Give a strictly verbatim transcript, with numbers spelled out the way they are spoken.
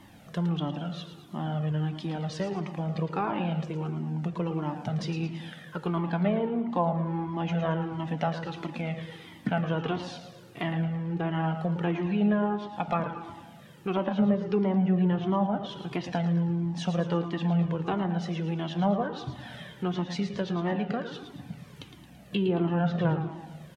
amb nosaltres. Venen aquí a la seu, ens poden trucar i ens diuen vull col·laborar, tant sigui econòmicament com ajudant a fer tasques, perquè nosaltres hem d'anar a comprar joguines. A part, nosaltres només donem joguines noves, aquest any sobretot és molt important, han de ser joguines noves, no sexistes, no bèl·liques, i aleshores, clar,